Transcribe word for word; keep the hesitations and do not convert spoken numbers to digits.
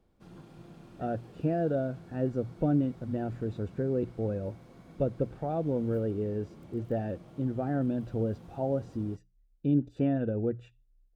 Uh, Canada has abundant of natural resource, Great Lake oil, but the problem really is is that environmentalist policies in Canada, which